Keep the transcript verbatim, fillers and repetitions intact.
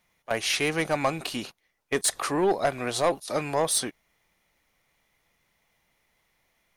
by shaving a monkey. It's cruel and results in lawsuit.